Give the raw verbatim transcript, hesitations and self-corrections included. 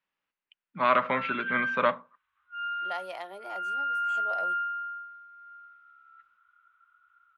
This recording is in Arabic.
ما أعرفهمش الاتنين الصراحة. لأ هي أغاني قديمة بس حلوة أوي.